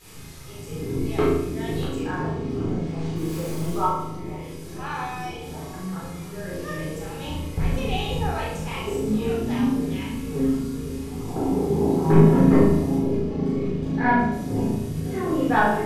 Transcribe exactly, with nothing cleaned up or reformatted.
一起努力，跟一起爱同胞。Hi. Very good. Tell me. I did answer my text. You tell me that. Um, tell me about your